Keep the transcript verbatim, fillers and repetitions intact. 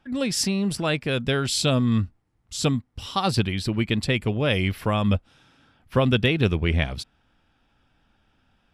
certainly seems like uh, there's some some positives that we can take away from from the data that we have.